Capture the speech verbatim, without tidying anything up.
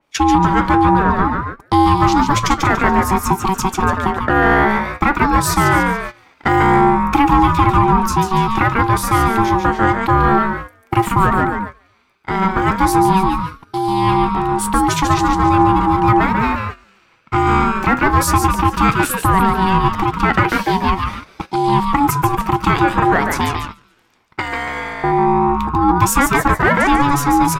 Чудове питання. І можливо, що для організації тридцять років трапилося три великі революції, трапилося дуже багато реформ, багато змін. І з того, що важливо для мене, трапилося відкриття історії, відкриття архівів і, в принципі, відкриття інформації. У десятих роках з'явилася